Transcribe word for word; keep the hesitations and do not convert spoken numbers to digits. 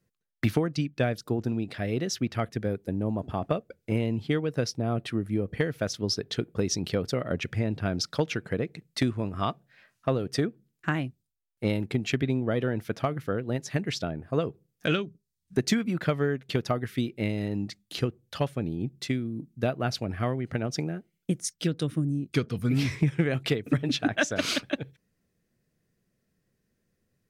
Before Deep Dive's Golden Week hiatus, we talked about the Noma pop-up, and here with us now to review a pair of festivals that took place in Kyoto are Japan Times culture critic, Tu Hung Ha. Hello, Tu. Hi. And contributing writer and photographer, Lance Henderstein. Hello. Hello. The two of you covered Kyotography and Kyotophony. To that last one, how are we pronouncing that? It's Kyotophony. Kyotophony. Okay, French accent.